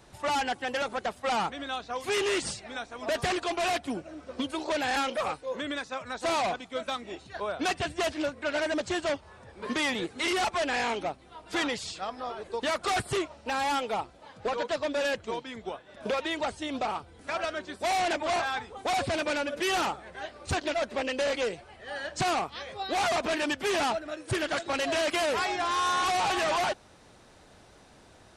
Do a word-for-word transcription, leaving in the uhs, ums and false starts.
Furaha na tuendelee kupata furaha. Mimi na washauri. Finish. Mimi na washauri. Betani kombe letu. Mzunguko na Yanga. Mimi na na shabiki wenzangu. Mechi zetu tunatangaza michezo mbili. Hii hapa na Yanga. Finish. Ya Kosti na Yanga. Watoto kombe letu. Ndio bingwa. Ndio bingwa Simba. Kabla mechi wao sana bwana mipira. Sasa tunataka tupande ndege. Sawa. Wao wapande mipira. Sisi tunataka tupande ndege.